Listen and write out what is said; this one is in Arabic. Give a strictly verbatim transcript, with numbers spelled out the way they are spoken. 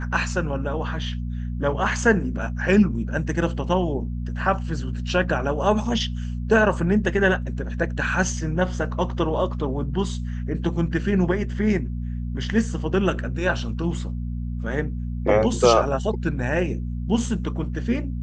احسن ولا اوحش؟ لو احسن يبقى حلو، يبقى انت كده في تطور، تتحفز وتتشجع. لو اوحش تعرف ان انت كده لا، انت محتاج تحسن نفسك اكتر واكتر، وتبص انت كنت فين وبقيت فين، مش لسه فاضل لك قد ايه عشان توصل. فاهم؟ ما يعني انت تبصش على خط النهايه، بص انت كنت فين